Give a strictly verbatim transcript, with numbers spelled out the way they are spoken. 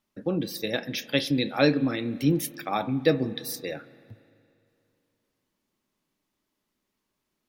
der Bundeswehr entsprechen den allgemeinen Dienstgraden der Bundeswehr.